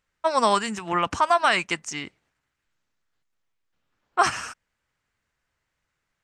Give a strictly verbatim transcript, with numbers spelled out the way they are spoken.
파나마는 어딘지 몰라. 파나마에 있겠지.